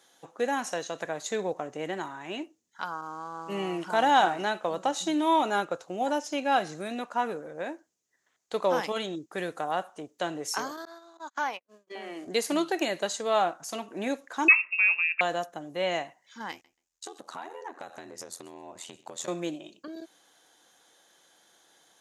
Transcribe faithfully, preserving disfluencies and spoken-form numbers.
ロックダウンされちゃったから中国から出れない。うあん、あ、かはいはら、い。なんかうんうん。私のなんか友達が自分の家具とかをはい。取りに来るからって言ったんですよ。ああ、はい。うんうん。うん。で、そうん。の時に私は、その入管だったので、はい。ちょっと帰れなかったんですよ、その引っ越しを見に。うん。